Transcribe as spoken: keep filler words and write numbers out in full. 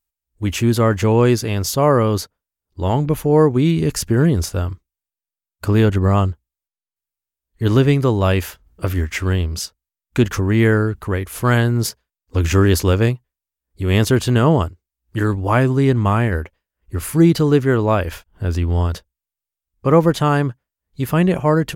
We choose our joys and sorrows long before we experience them. Khalil Gibran. You're living the life of your dreams. Good career, great friends, luxurious living. You answer to no one. You're widely admired. You're free to live your life as you want. But over time, you find it harder to